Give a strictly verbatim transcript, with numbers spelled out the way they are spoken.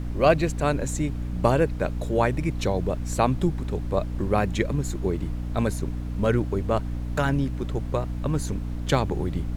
ꯔꯥꯖꯁꯊꯥꯟ ꯑꯁꯤ ꯚꯥꯔꯠꯇ ꯈ꯭ꯋꯥꯏꯗꯒꯤ ꯆꯥꯎꯕ ꯁꯥꯝꯇꯨ ꯄꯨꯊꯣꯛꯄ ꯔꯥꯖ꯭ꯌ ꯑꯃꯁꯨ ꯑꯣꯏꯔꯤ ꯑꯃꯁꯨꯡ ꯃꯔꯨꯑꯣꯏꯕ ꯀꯥꯅꯤ ꯄꯨꯊꯣꯛꯄ ꯑꯃꯁꯨꯡ ꯆꯥꯕ ꯑꯣꯏꯔꯤ꯫